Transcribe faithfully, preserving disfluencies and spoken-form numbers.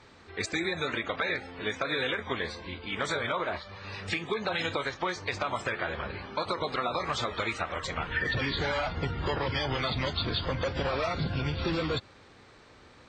Estoy viendo el Rico Pérez, el estadio del Hércules, y, y no se ven obras. cincuenta minutos después estamos cerca de Madrid. Otro controlador nos autoriza a aproximar. Alicia Romeo, buenas noches. Contacto radar, inicio del